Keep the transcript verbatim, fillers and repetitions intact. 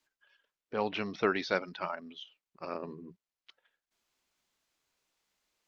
Belgium thirty-seven times. Um,